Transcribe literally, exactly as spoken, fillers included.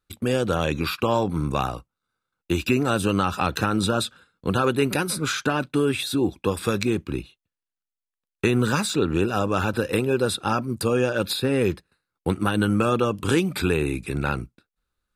nicht mehr, da er gestorben war. Ich ging also nach Arkansas und habe den ganzen Staat durchsucht, doch vergeblich. In Russellville aber hatte Engel das Abenteuer erzählt und meinen Mörder Brinkley genannt.